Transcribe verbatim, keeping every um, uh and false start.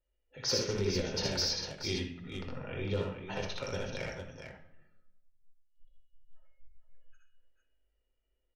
Except for the uh, text. You, you, you don't have to put that in there.